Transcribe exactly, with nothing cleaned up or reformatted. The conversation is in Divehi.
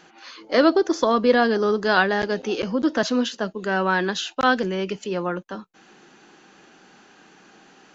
އެވަގުތު ޞާބިރާގެ ލޮލުގައި އަޅައިގަތީ އެހުދު ތަށިމުށިތަކުގައިވާ ނަޝްފާގެ ލޭގެ ފިޔަވަޅުތައް